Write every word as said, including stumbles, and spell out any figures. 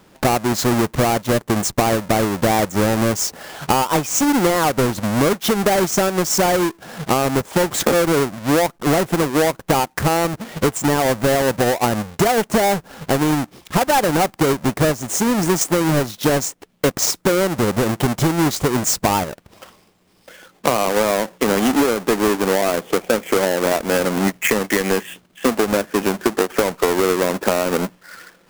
obviously your project inspired by your dad's illness. Uh, I see now there's merchandise on the site. Um, if folks go to walk, life in a walk dot com, it's now available on Delta. I mean, how about an update? Because it seems this thing has just expanded and continues to inspire. Oh, well, you know, you're a big reason why, so thanks for all that, man. I mean, you championed this simple message in super film for a really long time, and